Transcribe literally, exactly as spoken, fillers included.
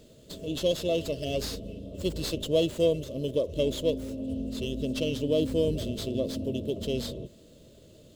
Each oscillator has fifty-six waveforms, and we've got pulse width, so you can change the waveforms. You see lots of pretty pictures.